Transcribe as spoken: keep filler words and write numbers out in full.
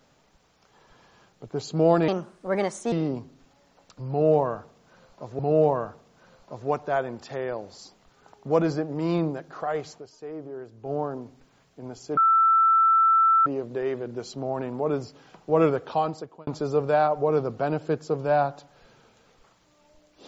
But this morning, we're going to see more of more of what that entails. What does it mean that Christ the Savior is born in the city of David this morning? What is what are the consequences of that? What are the benefits of that?